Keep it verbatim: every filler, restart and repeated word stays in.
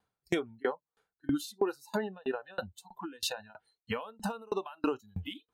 태우는겨. 그리고 시골에서 삼 일만 일하면 초콜릿이 아니라 연탄으로도 만들어주는디.